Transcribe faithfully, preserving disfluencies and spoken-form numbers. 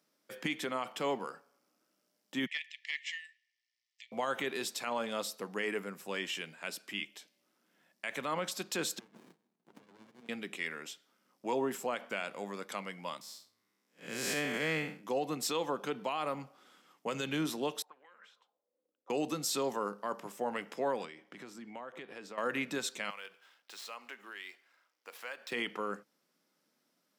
peaked in October. Do you get the picture? The market is telling us the rate of inflation has peaked. Economic statistics indicators will reflect that over the coming months. Gold and silver could bottom when the news looks the worst. Gold and silver are performing poorly because the market has already discounted to some degree the Fed taper